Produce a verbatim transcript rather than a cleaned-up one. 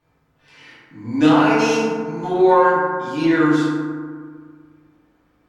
ninety more years